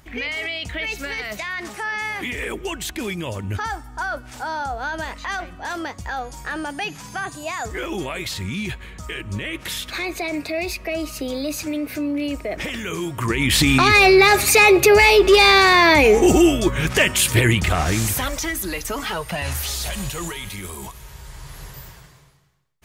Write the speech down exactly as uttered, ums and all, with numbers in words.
Merry Christmas. Christmas Santa. Yeah, what's going on? Oh, oh, oh, I'm an elf, I'm an elf. I'm a big fuzzy elf. Oh, I see. Uh, next. Hi, Santa. It's Gracie, listening from Rupert. Hello, Gracie. I love Santa Radio. Oh, that's very kind. Santa's Little Helpers. Santa Radio.